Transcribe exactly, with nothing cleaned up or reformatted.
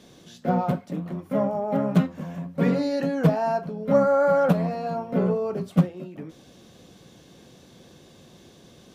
start to conform, bitter at the world and what it's made of.